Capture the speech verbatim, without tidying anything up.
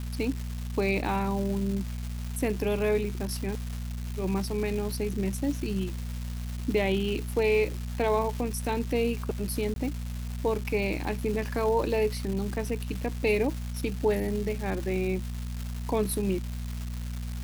¿sí? Fue a un centro de rehabilitación, duró más o menos seis meses y de ahí fue trabajo constante y consciente, porque al fin y al cabo la adicción nunca se quita, pero sí pueden dejar de consumir.